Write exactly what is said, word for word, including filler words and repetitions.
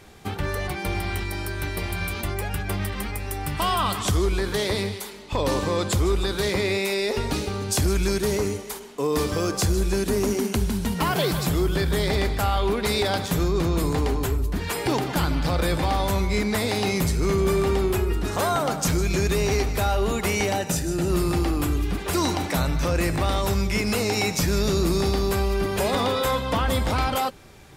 हाँ झूल रे हो हो झूल रे, झूल रे ओ हो झूल रे, अरे झूल रे काउड़िया झूल, तू कांधरे बाउंगी नहीं झूल। हाँ झूल रे काउड़िया झूल, तू कांधरे बाउंगी नहीं झूल। ओ पानी भारत